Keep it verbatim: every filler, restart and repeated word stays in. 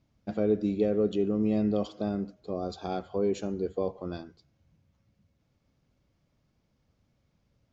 نفر دیگر را جلو می‌انداختند تا از حرف‌هایشان دفاع کنند.